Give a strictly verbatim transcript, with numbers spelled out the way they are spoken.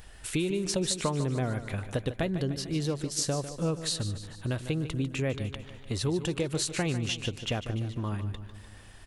Feeling so strong in America that dependence is of itself irksome and a thing to be dreaded is altogether strange to the Japanese mind.